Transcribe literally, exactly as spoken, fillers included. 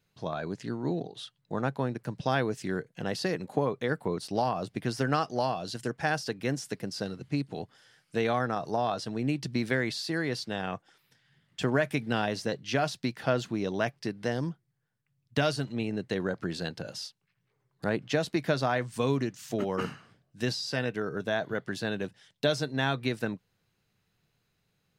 comply with your rules. We're not going to comply with your, and I say it in quote, air quotes, laws, because they're not laws. If they're passed against the consent of the people, they are not laws. And we need to be very serious now to recognize that just because we elected them doesn't mean that they represent us, right? Just because I voted for this senator or that representative doesn't now give them